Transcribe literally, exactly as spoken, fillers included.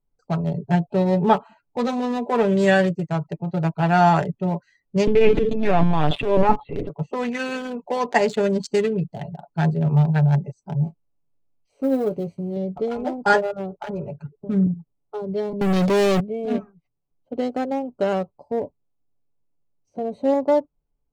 かね。えっと、まあ、子供の頃見られてたってことだから、えっと、年齢的にはまあ、小学生とか、そういう子を対象にしてるみたいな感じの漫画なんですかね。そうですね。で、なんか、あ、アニメか。うん。あ、で、アニメで、うで、ん。それがなんか、こその小学